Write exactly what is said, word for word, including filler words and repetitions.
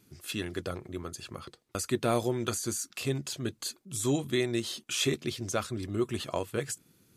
vielen Gedanken, die man sich macht. Es geht darum, dass das Kind mit so wenig schädlichen Sachen wie möglich aufwächst.